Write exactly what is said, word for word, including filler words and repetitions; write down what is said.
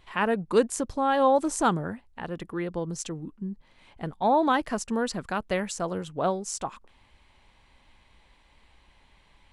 "Had a good supply all the summer," added agreeable Mister Wooten, "and all my customers have got their cellars well stocked."